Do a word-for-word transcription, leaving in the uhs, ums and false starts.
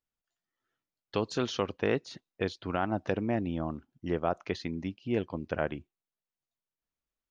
Tots els sorteigs es duran a terme a Nyon, llevat que s'indiqui el contrari.